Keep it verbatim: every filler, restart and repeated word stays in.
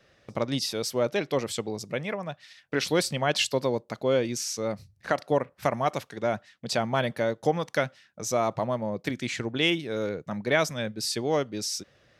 продлить свой отель, тоже все было забронировано. Пришлось снимать что-то вот такое из э, хардкор-форматов, когда у тебя маленькая комнатка за, по-моему, три тысячи рублей, э, там грязная, без всего, без